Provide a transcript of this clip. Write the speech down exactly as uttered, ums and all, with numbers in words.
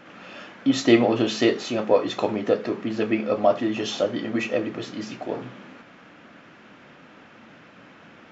its statement also said Singapore is committed to preserving a multiracial society in which every person is equal